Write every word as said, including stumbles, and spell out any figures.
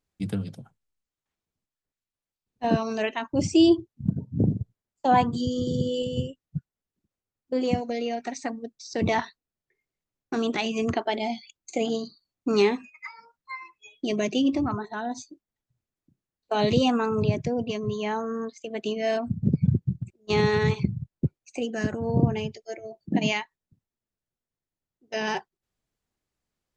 gitu gitu. Uh, menurut aku sih selagi beliau-beliau tersebut sudah meminta izin kepada istrinya, ya berarti itu nggak masalah sih. Kecuali emang dia tuh diam-diam tiba-tiba punya istri baru, nah itu baru kayak nggak